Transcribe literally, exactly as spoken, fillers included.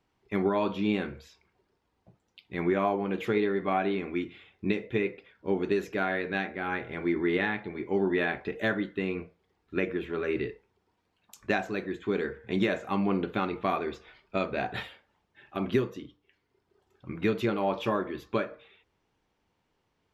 and we're all G Ms. And we all want to trade everybody, and we nitpick over this guy and that guy, and we react and we overreact to everything Lakers related. That's Lakers Twitter. And yes, I'm one of the founding fathers of that. I'm guilty. I'm guilty on all charges. But